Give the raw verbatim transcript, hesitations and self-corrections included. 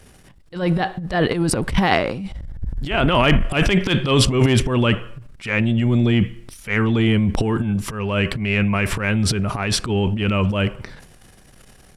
like that that it was okay. Yeah, no, I I think that those movies were like genuinely fairly important for like me and my friends in high school, you know, like